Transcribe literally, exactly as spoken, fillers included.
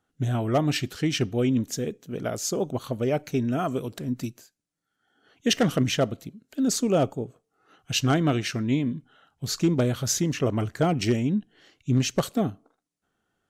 מהעולם השטחי שבו היא נמצאת, ולעסוק בחוויה כנה ואותנטית. יש כאן חמישה בתים, תנסו לעקוב. השניים הראשונים עוסקים ביחסים של המלכה ג'יין עם משפחתה.